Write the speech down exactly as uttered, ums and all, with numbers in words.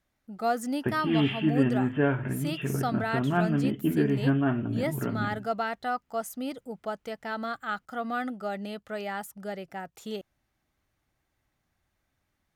गजनीका महमुद र सिख सम्राट रञ्जित सिंहले यस मार्गबाट कश्मीर उपत्यकामा आक्रमण गर्ने प्रयास गरेका थिए।